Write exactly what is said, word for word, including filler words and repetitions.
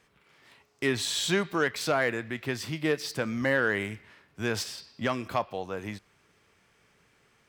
is super excited because he gets to marry this young couple that he's